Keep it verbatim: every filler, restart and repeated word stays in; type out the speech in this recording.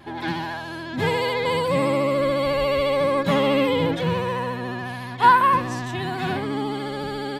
Believe it's true.